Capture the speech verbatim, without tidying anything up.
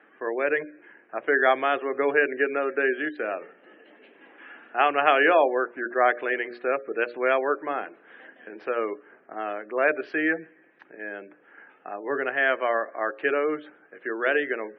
for a wedding, I figure I might as well go ahead and get another day's use out of it. I don't know how y'all work your dry cleaning stuff, but that's the way I work mine. And so, uh, glad to see you. And uh, we're going to have our, our kiddos. If you're ready, going to